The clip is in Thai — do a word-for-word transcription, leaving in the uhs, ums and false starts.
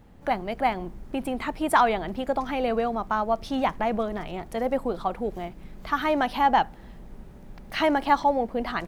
แกร่งไม่แกร่งจริงๆถ้าพี่จะเอาอย่างนั้นพี่ก็ต้องให้เลเวลมาป้าว่าพี่อยากได้เบอร์ไหนอ่ะจะได้ไปคุยกับเขาถูกไงถ้าให้มาแค่แบบให้มาแค่ข้อมูลพื้นฐาน